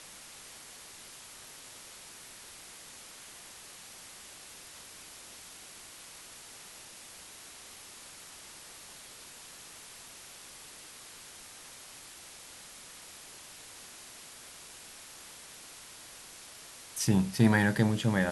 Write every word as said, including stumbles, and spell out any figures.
Sí, sí, imagino que hay mucha humedad.